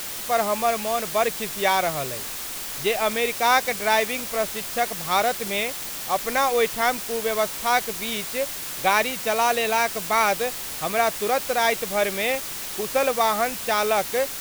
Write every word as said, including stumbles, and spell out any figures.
पर हमर मन बड़ खिसिया रहल अछि जे अमेरिकाक ड्राइविंग प्रशिक्षक भारतमे अपना ओहिठाम कुव्यवस्थाक बीच गाड़ी चला लेलाक बाद हमरा तुरंत राति भरमे कुशल वाहन चालक